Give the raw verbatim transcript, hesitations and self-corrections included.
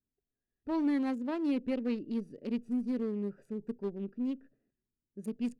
Полное название первой из рецензируемых Салтыковым книг «Записки